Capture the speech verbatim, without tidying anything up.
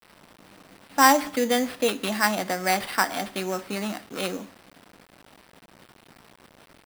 Five students stayed behind at the rest hut as they were feeling ill.